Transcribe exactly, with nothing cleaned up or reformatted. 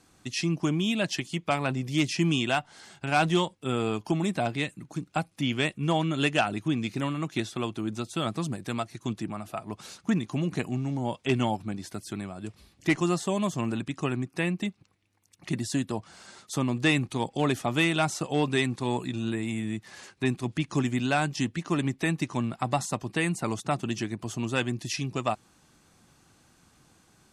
di cinquemila, c'è chi parla di diecimila radio eh, comunitarie attive non legali, quindi che non hanno chiesto l'autorizzazione a trasmettere ma che continuano a farlo. Quindi comunque un numero enorme di stazioni radio. Che cosa sono? Sono delle piccole emittenti che di solito sono dentro o le favelas o dentro, il, i, dentro piccoli villaggi, piccole emittenti con a bassa potenza. Lo Stato dice che possono usare venticinque watt.